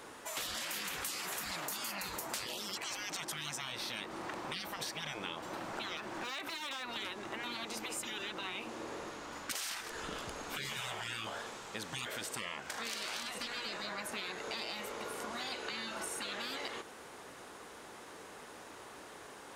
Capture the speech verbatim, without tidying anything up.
Shit. Not from skinning though. Yeah, I feel like I win, and then I'll just be surrounded by. It's breakfast time. Wait, it's not really breakfast time. It is three oh seven.